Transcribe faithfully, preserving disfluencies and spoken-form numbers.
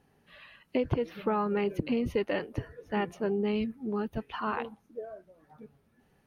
It is from its incident that the name was applied.